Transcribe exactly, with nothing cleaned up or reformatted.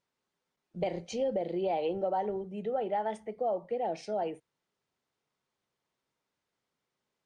Bertsio berria egingo balu dirua irabazteko aukera osoa izango luke.